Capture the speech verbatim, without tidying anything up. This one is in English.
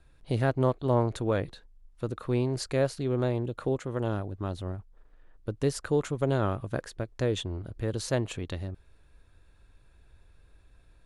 He had not long to wait, for the queen scarcely remained a quarter of an hour with Mazarin, but this quarter of an hour of expectation appeared a century to him.